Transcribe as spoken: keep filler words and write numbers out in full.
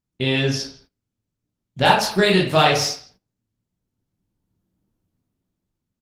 is that's great advice.